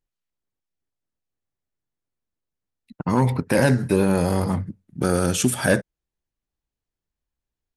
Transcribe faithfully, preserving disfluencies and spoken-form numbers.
أهو كنت قاعد آه، بشوف حياة